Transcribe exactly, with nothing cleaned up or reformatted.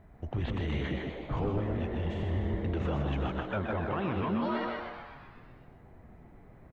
Quiz T. Gooien in de vuilnisbak. Een campagne van...